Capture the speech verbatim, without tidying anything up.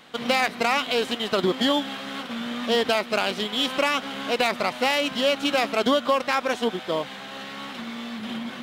destra e sinistra due più, e destra e sinistra, e destra sei, dieci, destra due, corta, apre subito.